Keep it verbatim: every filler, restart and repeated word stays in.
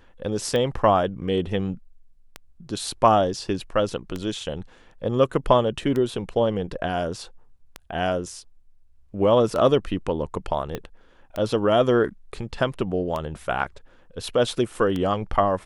and the same pride made him despise his present position and look upon a tutor's employment as, as well as other people look upon it, as a rather contemptible one, in fact, especially for a young, powerful